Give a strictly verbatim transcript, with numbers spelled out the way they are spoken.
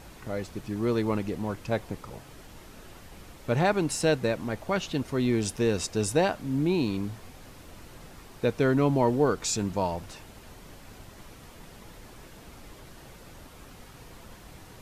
priced if you really want to get more technical. But having said that, my question for you is this: does that mean that there are no more works involved?